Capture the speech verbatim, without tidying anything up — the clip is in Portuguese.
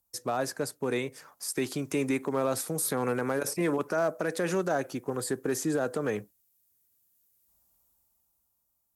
básicas, porém você tem que entender como elas funcionam, né? Mas assim, eu vou estar para te ajudar aqui quando você precisar também.